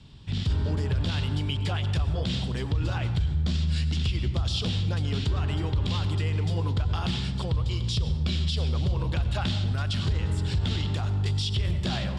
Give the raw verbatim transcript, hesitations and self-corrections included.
俺ら何に磨いたもん、これはライブ。生きる場所、何より言われようが紛れぬものがある。この一音一音が物語、同じフレーズ繰り立って試験だよ。